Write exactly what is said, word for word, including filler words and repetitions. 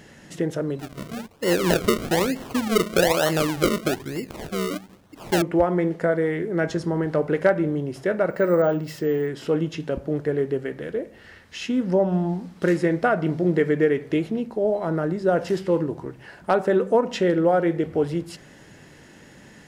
assistenza medică. În acest point, sigur că analizăm totuși. Sunt oameni care în acest moment au plecat din minister, dar cărora li se solicită punctele de vedere și vom prezenta din punct de vedere tehnic o analiză a acestor lucruri. Altfel, orice luare de poziție